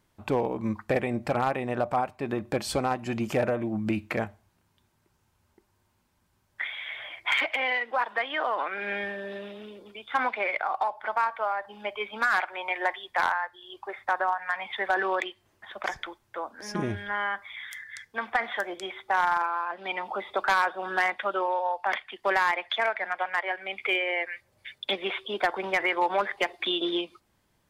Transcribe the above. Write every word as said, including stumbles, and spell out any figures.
per entrare nella parte del personaggio di Chiara Lubich? Eh, guarda, io mh, diciamo che ho, ho provato ad immedesimarmi nella vita di questa donna, nei suoi valori soprattutto. Sì. Non, non penso che esista, almeno in questo caso, un metodo particolare. È chiaro che è una donna realmente esistita, quindi avevo molti appigli